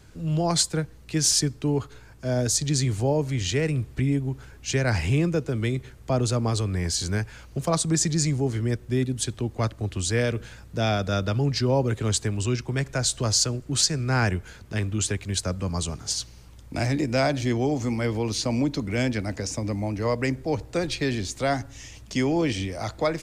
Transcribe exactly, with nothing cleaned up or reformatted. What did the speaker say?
mostra que esse setor uh, se desenvolve, gera emprego, gera renda também para os amazonenses, né? Vamos falar sobre esse desenvolvimento dele, do setor quatro ponto zero, da, da, da mão de obra que nós temos hoje. Como é que está a situação, o cenário da indústria aqui no estado do Amazonas? Na realidade, houve uma evolução muito grande na questão da mão de obra. É importante registrar que hoje a qualificação